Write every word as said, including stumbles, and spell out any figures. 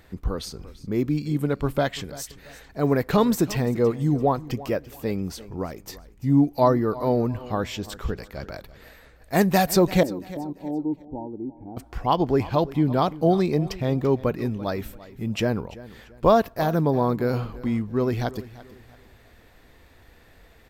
person, maybe even a perfectionist. And when it comes to tango, you want to get things right. You are your own harshest critic, I bet. And that's okay. All those qualities have probably helped you not only in tango, but in life in general. But Adam Malonga, we really have to